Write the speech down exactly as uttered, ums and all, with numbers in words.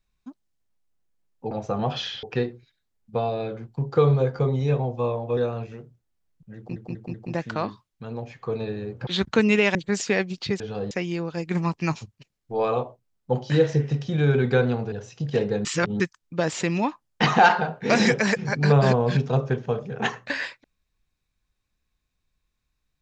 Comment ça marche? Ok. Bah, du coup, comme, comme hier, on va, on va faire un jeu. Du coup, du coup, du coup, du coup, D'accord. tu, maintenant, tu connais Je connais les règles, je suis habituée, déjà. ça y est, aux règles maintenant. Voilà. Donc, hier, c'était qui le, le gagnant d'ailleurs? C'est qui qui a gagné? Ça, peut bah, c'est moi. Non, je te rappelle pas bien.